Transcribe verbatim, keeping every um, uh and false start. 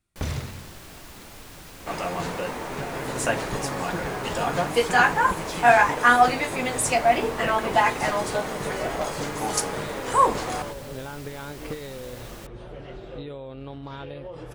Not that one, but for the sake of this, we might go a bit darker. A bit darker? Alright, um, I'll give you a few minutes to get ready and I'll be back and I'll talk you through it. Awesome. Oh. Nell'Andria anche io non male.